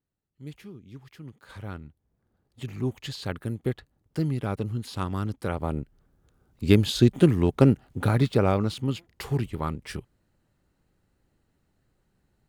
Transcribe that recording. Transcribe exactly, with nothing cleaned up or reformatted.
مےٚ چھ یہ وٕچھن کھران ز لوٗکھ چھ سڑکن پیٹھ تعمیراتن ہنٛد سامانہٕ ترٛاوان ییٚمہ سۭتۍ نہٕ لوٗکن گاڑِ چلاونس منٛز ٹھوٚر یوان چھُ۔